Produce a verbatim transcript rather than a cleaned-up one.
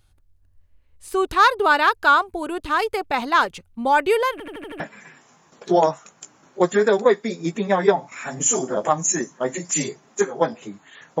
સુથાર દ્વારા કામ પૂરું થાય તે પહેલાં જ મોડ્યુલર 我我觉得未必一定要用函数的方式来去解这个问题。